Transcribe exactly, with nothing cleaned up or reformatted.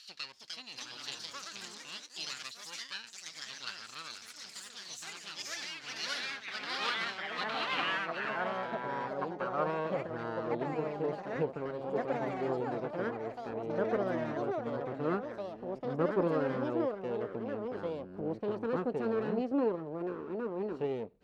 Y la respuesta es la guerra de la... Sí, justo lo están escuchando ahora mismo. Bueno, bueno, bueno. Sí.